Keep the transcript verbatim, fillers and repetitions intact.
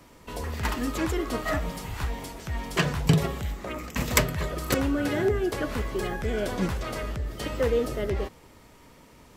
줄줄이 덮어.何もいらないとこちらで、ちょっとレンタルで